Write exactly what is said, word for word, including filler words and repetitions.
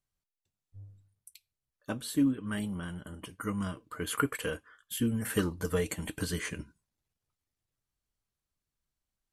Absu mainman and drummer Proscriptor soon filled the vacant position.